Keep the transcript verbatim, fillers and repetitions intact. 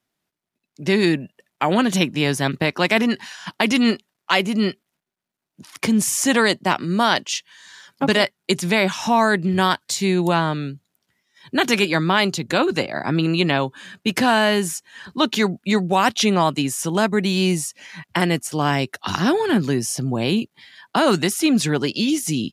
dude, I want to take the Ozempic. Like I didn't, I didn't, I didn't consider it that much, okay. but it, it's very hard not to, um, not to get your mind to go there. I mean, you know, because look, you're, you're watching all these celebrities and it's like, oh, I want to lose some weight. Oh, this seems really easy.